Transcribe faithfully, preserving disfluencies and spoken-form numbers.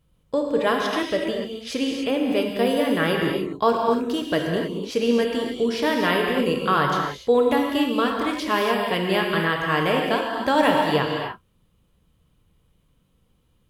उपराष्ट्रपति श्री एम वेंकैया नायडू और उनकी पत्नी श्रीमती उषा नायडू ने आज पोंडा के मातृछाया कन्या अनाथालय का दौरा किया।